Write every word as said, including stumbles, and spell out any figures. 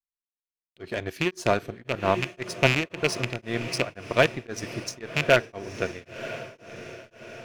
Durch eine Vielzahl von Übernahmen expandierte das Unternehmen zu einem breit diversifizierten Bergbauunternehmen.